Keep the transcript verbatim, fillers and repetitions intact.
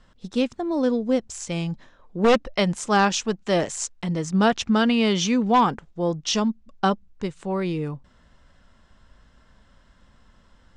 He gave them a little whip, saying, "Whip and slash with this, and as much money as you want will jump up before you."